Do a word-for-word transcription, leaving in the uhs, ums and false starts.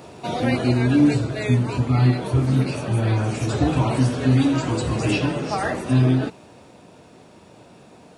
Already to provide public transport or discipline transportation.